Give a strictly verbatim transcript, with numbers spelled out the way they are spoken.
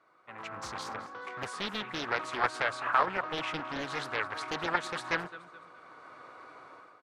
Management system. The C V P lets you assess how your patient uses their vestibular system,